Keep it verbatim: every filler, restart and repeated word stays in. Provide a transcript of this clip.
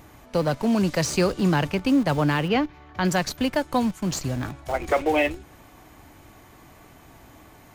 de comunicació i màrqueting de Bonària, ens explica com funciona. En cap moment